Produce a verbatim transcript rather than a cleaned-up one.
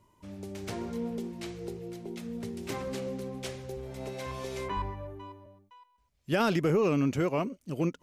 Ja, liebe Hörerinnen und Hörer, rund